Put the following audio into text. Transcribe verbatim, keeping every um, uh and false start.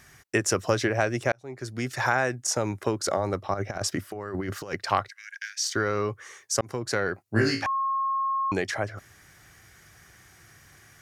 it's a pleasure to have you, Kathleen, because we've had some folks on the podcast before. We've like talked about Astro. Some folks are really and they try to